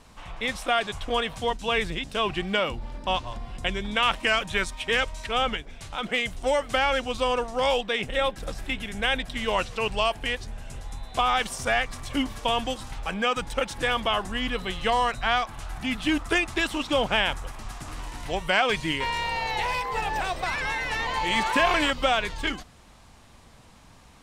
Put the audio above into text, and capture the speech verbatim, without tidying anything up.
inside the twenty-four plays, and he told you no, uh-uh. And the knockout just kept coming. I mean, Fort Valley was on a roll. They held Tuskegee to ninety-two yards total offense, five sacks, two fumbles, another touchdown by Reed of a yard out. Did you think this was going to happen? Fort Valley did. That's what I'm talking about. He's telling you about it, too.